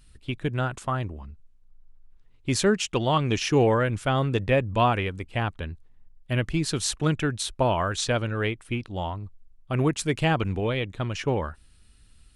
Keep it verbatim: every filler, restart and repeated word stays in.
he could not find one. He searched along the shore and found the dead body of the captain and a piece of splintered spar seven or eight feet long, on which the cabin boy had come ashore.